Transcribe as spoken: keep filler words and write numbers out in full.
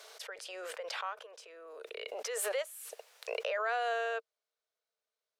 experts you've been talking to, does this era